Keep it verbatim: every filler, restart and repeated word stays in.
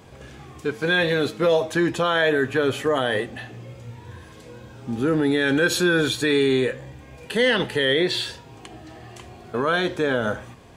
If an engine is built too tight or just right. I'm zooming in. This is the cam case right there.